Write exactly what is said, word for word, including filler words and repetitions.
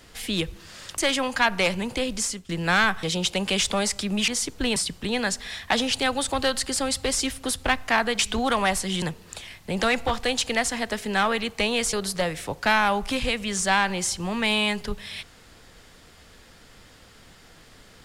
F I A. Seja um caderno interdisciplinar, a gente tem questões que misturam disciplinas, disciplinas, a gente tem alguns conteúdos que são específicos para cada misturam essas disciplinas. Então é importante que nessa reta final ele tenha esse conteúdos deve focar, o que revisar nesse momento.